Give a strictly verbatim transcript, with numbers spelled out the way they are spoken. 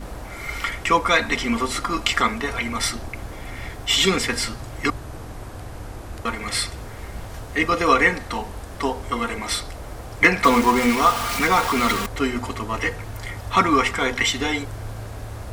教会歴に基づく機関であります。非純節よく呼ばれます。英語ではレントと呼ばれます。レントの語源は長くなるという言葉で、春が控えて次第に